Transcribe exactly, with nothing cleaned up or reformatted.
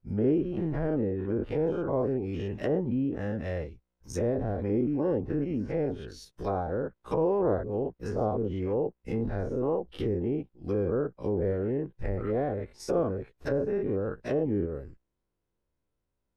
Made in Hamid with Cancer Automation N D M A. Zantac may be linked to these cancers: bladder, colorectal, esophageal, intestinal, kidney, liver, ovarian, pancreatic, stomach, testicular, and uterine.